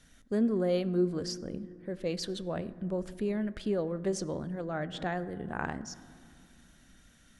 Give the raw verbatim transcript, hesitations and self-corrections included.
Linda lay movelessly. Her face was white, and both fear and appeal were visible in her large, dilated eyes.